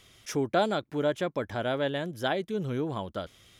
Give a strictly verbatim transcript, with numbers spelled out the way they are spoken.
छोटा नागपूराच्या पठारावेल्यान जायत्यो न्हंयो व्हांवतात.